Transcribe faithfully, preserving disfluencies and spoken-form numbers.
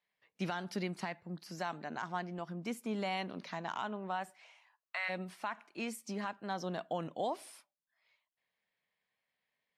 Die waren zu dem Zeitpunkt zusammen. Danach waren die noch im Disneyland und keine Ahnung was. Ähm, Fakt ist, die hatten da so eine On-Off.